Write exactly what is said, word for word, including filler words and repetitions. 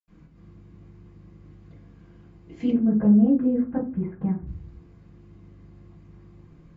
фильмы комедии в подписке